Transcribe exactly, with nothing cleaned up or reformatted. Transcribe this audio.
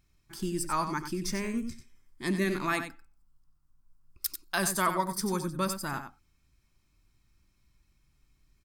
keys off my keychain, and then like I start walking towards the bus stop.